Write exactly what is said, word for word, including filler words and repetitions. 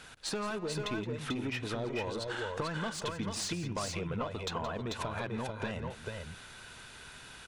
So I went so in, I went foolish in, as I was, as I was, though I must have been seen by him another time if I had not then.